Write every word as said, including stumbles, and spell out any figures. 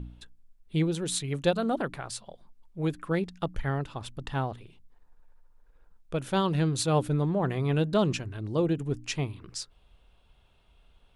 He was received at another castle with great apparent hospitality, but found himself in the morning in a dungeon and loaded with chains.